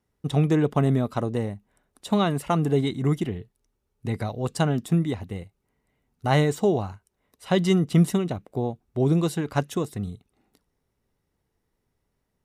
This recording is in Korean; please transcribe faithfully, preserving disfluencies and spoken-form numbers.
종들을 보내며 가로되 청한 사람들에게 이루기를 내가 오찬을 준비하되 나의 소와 살진 짐승을 잡고 모든 것을 갖추었으니